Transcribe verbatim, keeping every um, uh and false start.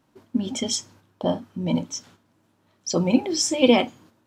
meters per minute. So meaning to say that